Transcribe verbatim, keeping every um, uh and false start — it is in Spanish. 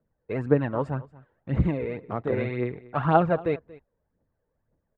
es venenosa. Ok. Te, ajá, o sea, te,